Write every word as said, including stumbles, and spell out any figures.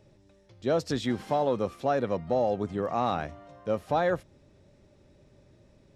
Just as you follow the flight of a ball with your eye, the fire